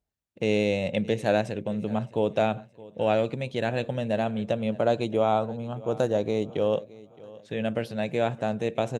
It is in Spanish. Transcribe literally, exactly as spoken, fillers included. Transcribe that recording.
eh, empezar a hacer con tu mascota o algo que me quieras recomendar a mí también para que yo haga con mi mascota, ya que yo soy una persona que bastante pasa